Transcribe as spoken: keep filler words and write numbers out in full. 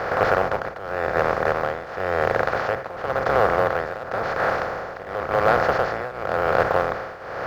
Puede ser un poquito de, de, de maíz eh, seco, solamente lo, lo rehidratas, lo, lo lanzas así al, al, con,